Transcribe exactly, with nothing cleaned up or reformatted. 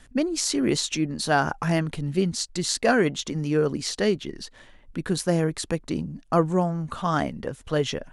Many serious students are, I am convinced, discouraged in the early stages because they are expecting a wrong kind of pleasure.